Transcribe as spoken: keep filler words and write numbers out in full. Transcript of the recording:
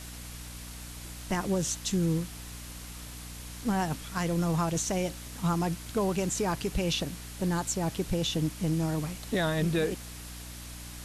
that was to, uh, I don't know how to say it, um, I'd go against the occupation, the Nazi occupation in Norway. Yeah, and uh,